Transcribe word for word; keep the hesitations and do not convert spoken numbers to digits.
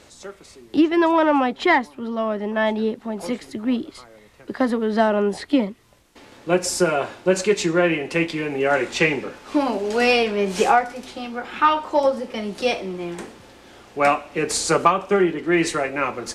Even the one on my chest was lower than ninety-eight point six degrees because it was out on the skin. Let's, uh, let's get you ready and take you in the Arctic chamber. Oh, wait a minute. The Arctic chamber? How cold is it going to get in there? Well, it's about thirty degrees right now, but it's